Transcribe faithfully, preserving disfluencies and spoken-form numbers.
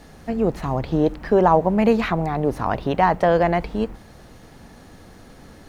ถ้าหยุดเสาร์อาทิตย์คือเราก็ไม่ได้ทำงานหยุดเสาร์อาทิตย์อะเจอกันอาทิตย์